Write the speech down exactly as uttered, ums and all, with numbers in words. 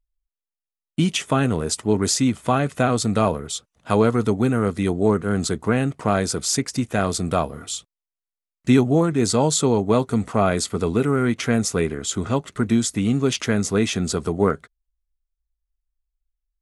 Each finalist will receive five thousand dollars, however the winner of the award earns a grand prize of sixty thousand dollars. The award is also a welcome prize for the literary translators who helped produce the English translations of the work.